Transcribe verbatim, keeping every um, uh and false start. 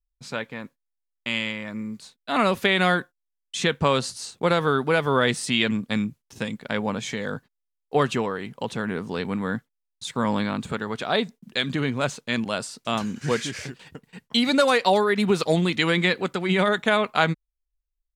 a second. And I don't know, fan art, shit posts, whatever whatever I see and, and think I want to share. Or Jory, alternatively, when we're scrolling on Twitter, which I am doing less and less. Um, which, even though I already was only doing it with the We Are account, I'm